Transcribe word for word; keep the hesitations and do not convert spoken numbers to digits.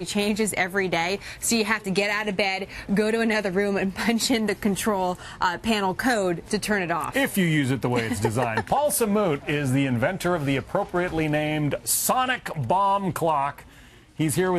changes every day, so you have to get out of bed, go to another room, and punch in the control uh, panel code to turn it off. If you use it the way it's designed. Paul Samut is the inventor of the appropriately named Sonic Bomb Clock. He's here with